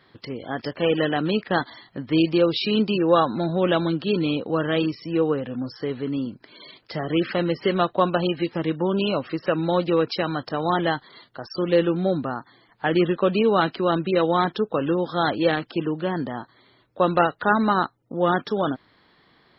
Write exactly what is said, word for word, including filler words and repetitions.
atakayelalamika dhidi ya ushindi wa muhula mwingine wa Rais Yoweri Museveni. Taarifa imesema kwamba hivi karibuni ofisa mmoja wa chama tawala, Kasule Lumumba, alirekodiwa akiwaambia watu kwa lugha ya Kiluganda kwamba kama watu wana